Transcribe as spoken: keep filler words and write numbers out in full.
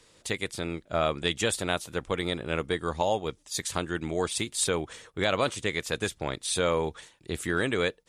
tickets, and uh, they just announced that they're putting it in a bigger hall with six hundred more seats. So we got a bunch of tickets at this point. So if you're into it,